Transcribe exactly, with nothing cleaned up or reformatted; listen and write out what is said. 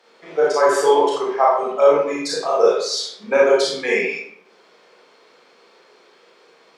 that I thought could happen only to others, never to me.